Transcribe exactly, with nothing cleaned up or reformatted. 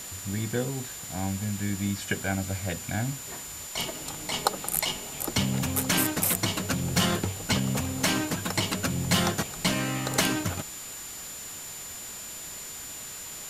rebuild. I'm going to do the strip down of the head now.